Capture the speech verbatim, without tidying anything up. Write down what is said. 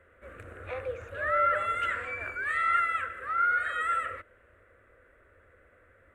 Alice in Wrong China.